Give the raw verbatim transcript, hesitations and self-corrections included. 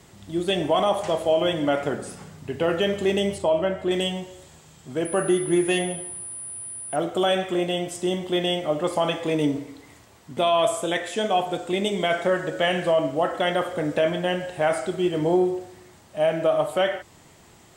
using one of the following methods: detergent cleaning, solvent cleaning, vapor degreasing, alkaline cleaning, steam cleaning, ultrasonic cleaning. The selection of the cleaning method depends on what kind of contaminant has to be removed and the effect